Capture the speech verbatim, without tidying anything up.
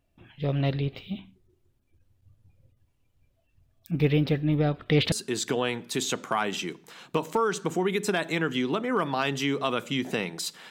जो हमने ली थी। ग्रीन चटनी भी आप test is going to surprise you. But first, before we get to that interview, let me remind you of a few things.